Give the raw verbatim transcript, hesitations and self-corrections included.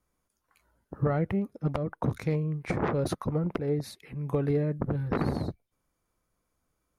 Writing about cocaine was commonplace in Goliad verse.